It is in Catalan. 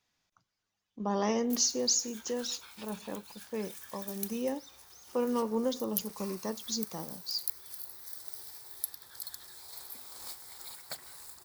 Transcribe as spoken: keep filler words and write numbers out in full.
València, Sitges, Rafelcofer o Gandia foren algunes de les localitats visitades.